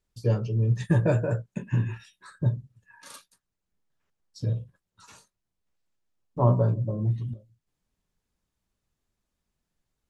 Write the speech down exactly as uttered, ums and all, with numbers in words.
spiaggia, quindi. Sì. No, è bello, bello, molto bello.